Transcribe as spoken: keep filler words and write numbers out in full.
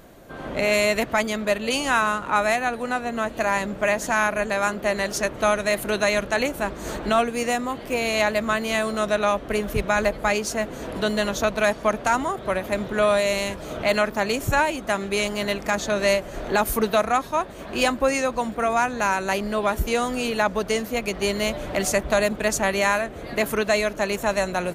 eh, de España en Berlín a, a ver algunas de nuestras empresas relevantes en el sector de frutas y hortalizas. No olvidemos que Alemania es uno de los principales países donde nosotros exportamos, por ejemplo eh, en hortalizas y también en el caso de los frutos rojos, y han podido comprobar la, la innovación y la potencia que tiene el sector empresarial de frutas y hortalizas de Andalucía.